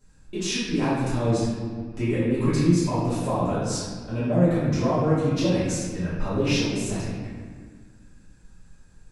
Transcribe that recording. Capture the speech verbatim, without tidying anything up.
It should be advertised, The Iniquities of the Fathers, an American drama of eugenics in a palatial setting.